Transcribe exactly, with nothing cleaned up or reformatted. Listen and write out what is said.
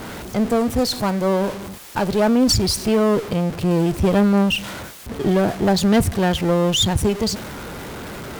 Entonces, cuando Adrián me insistió en que hiciéramos lo, las mezclas, los aceites